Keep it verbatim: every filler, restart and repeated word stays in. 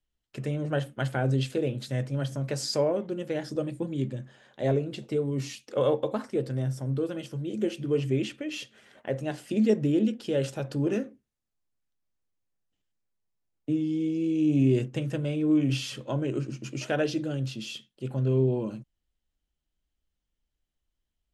Que tem umas, umas fases diferentes, né? Tem uma ação que é só do universo do Homem-Formiga. Aí, além de ter os. É o, é o quarteto, né? São dois Homens-Formigas, duas Vespas. Aí tem a filha dele, que é a Estatura. E tem também os, homens, os, os os caras gigantes, que quando